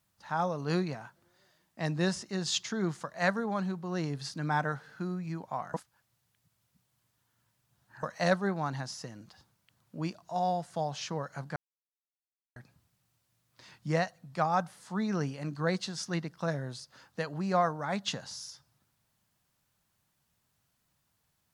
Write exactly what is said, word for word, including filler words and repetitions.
Hallelujah. And this is true for everyone who believes, no matter who you are. For everyone has sinned. We all fall short of God. Yet God freely and graciously declares that we are righteous.